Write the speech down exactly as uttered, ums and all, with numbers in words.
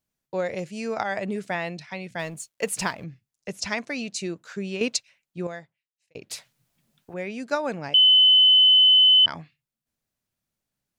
or if you are a new friend, hi new friends, it's time. It's time for you to create your fate. Where you go in life now.